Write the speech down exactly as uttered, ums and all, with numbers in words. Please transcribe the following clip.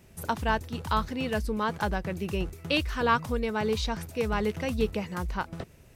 अफराद की आखिरी रसूमात अदा कर दी गयी। एक हलाक होने वाले शख्स के वालिद का ये कहना था।